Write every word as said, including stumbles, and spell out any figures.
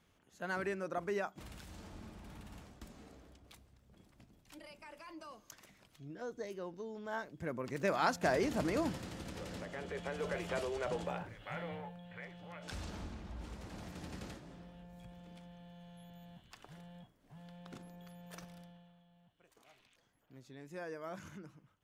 Están abriendo trampilla. Recargando. No sé cómo. ¿Pero por qué te vas, Kaiz, amigo? Los atacantes han localizado una bomba. Preparo. tres, cuatro. Mi silencio ha llevado. No.